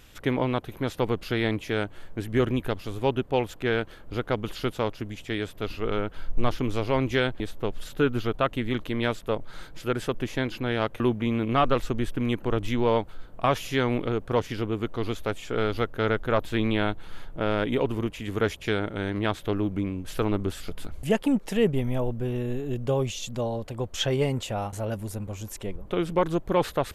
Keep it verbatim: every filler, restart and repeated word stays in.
w tym o natychmiastowe przejęcie zbiornika przez Wody Polskie. Rzeka Bystrzyca oczywiście jest też w naszym zarządzie. Jest to wstyd, że takie wielkie miasto czterystotysięczne jak Lublin nadal sobie z tym nie poradziło, aż się prosi, żeby wykorzystać rzekę rekreacyjnie i odwrócić wreszcie miasto Lublin w stronę Bystrzycy. W jakim trybie miałoby dojść do tego przejęcia Zalewu Zębożyckiego? To jest bardzo prosta sprawa.